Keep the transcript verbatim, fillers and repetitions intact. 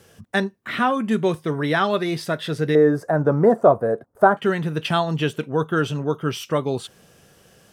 And how do both the reality, such as it is, and the myth of it factor into the challenges that workers and workers' struggles?